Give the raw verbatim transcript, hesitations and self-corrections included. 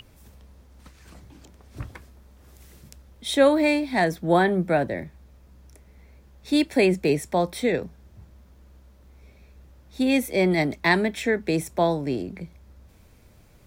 Shohei has one brother. He plays baseball too. He is in an amateur baseball league.